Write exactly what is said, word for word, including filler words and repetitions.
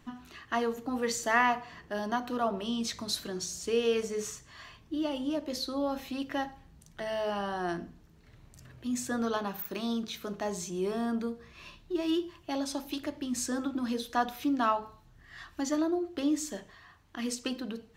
Aí eu vou conversar uh, naturalmente com os franceses, e aí a pessoa fica uh, pensando lá na frente, fantasiando, e aí ela só fica pensando no resultado final, mas ela não pensa a respeito do